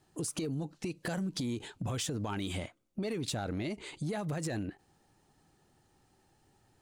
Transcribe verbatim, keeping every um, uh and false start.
उसके मुक्ति कर्म की भविष्यवाणी है। मेरे विचार में यह भजन